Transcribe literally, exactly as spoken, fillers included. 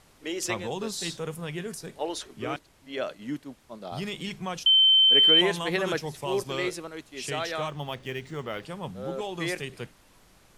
Golden State tarafına gelirsek ya, via YouTube vandaag. Yine ilk maç maar ik wil eerst beginnen met het voor te lezen vanuit Jesaja. Şey çıkarmamak gerekiyor belki ama bu uh, Golden State